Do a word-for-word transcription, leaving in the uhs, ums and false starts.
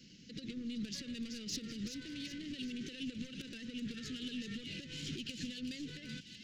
Que es una inversión de más de doscientos veinte millones del Ministerio del Deporte a través del Instituto Nacional del Deporte y que finalmente